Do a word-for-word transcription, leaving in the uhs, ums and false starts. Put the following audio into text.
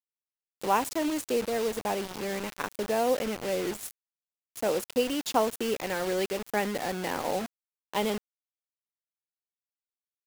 The last time we stayed there was about a year and a half ago, and it was, so it was Katie, Chelsea, and our really good friend, Anel, and then